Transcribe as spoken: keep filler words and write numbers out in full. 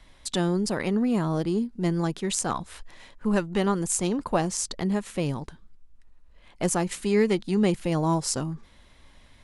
Stones are in reality men like yourself, who have been on the same quest and have failed, as I fear that you may fail also.